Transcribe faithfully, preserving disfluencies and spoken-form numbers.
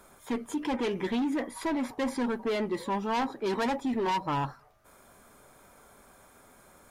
Cette cicadelle grise, seule espèce européenne de son genre, est relativement rare.